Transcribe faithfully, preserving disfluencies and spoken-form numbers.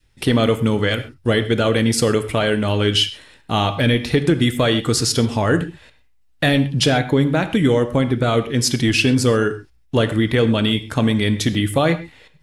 came out of nowhere, right? Without any sort of prior knowledge. Uh, and it hit the DeFi ecosystem hard. And Jack, going back to your point about institutions or like retail money coming into DeFi,